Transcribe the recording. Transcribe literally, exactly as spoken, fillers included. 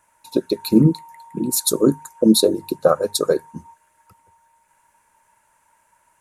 Der King lief zurück, um seine Gitarre zu retten.